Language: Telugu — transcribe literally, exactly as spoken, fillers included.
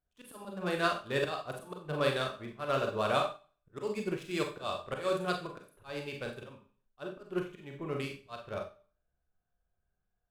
దృష్టి సంబంధమైన లేదా అసంబద్ధమైన విధానాల ద్వారా రోగి దృష్టి యొక్క ప్రయోజనాత్మక స్థాయిని పెంచడం అల్పదృష్టి నిపుణుడి పాత్ర.